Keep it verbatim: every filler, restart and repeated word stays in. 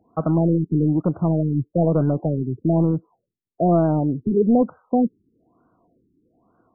about the money, and then you can turn around and sell it and make all of this money. And it makes sense